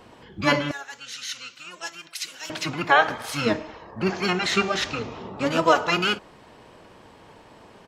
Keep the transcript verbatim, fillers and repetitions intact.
قال لي غادي يجي شريكي وغادي غيكتب لك عقد السير. قلت ليه ماشي مشكل. قال لي هو عطيني